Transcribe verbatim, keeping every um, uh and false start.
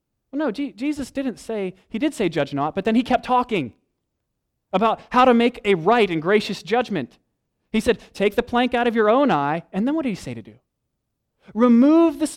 Well, no, G- Jesus didn't say, he did say judge not, but then he kept talking about how to make a right and gracious judgment. He said, take the plank out of your own eye, and then what did he say to do? Remove the